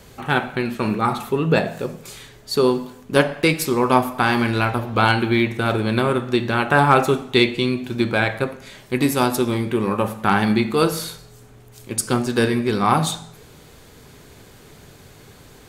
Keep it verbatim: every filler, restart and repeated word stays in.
happened from last full backup. So that takes a lot of time and a lot of bandwidth, or whenever the data also taking to the backup, it is also going to a lot of time because it's considering the last